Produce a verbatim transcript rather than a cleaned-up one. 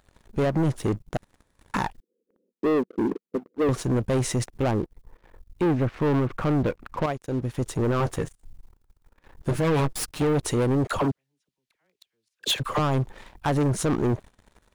We admitted that at Wilkie had built in the basest blank is a form of conduct quite unbefitting an artist. The very obscurity and incomprehensible character of such a crime, adding something